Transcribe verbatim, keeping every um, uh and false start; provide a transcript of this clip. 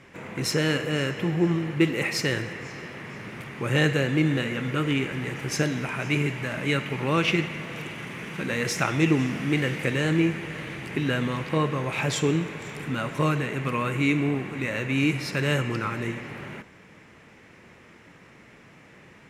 إساءاتهم بالإحسان، وهذا مما ينبغي أن يتسلح به الداعية الراشد، فلا يستعمل من الكلام إلا ما طاب وحسن، كما قال إبراهيم لأبيه: سلام عليك.